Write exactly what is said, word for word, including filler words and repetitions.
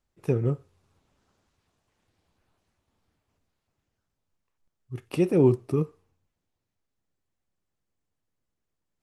¿Viste o no? ¿Por qué te gustó?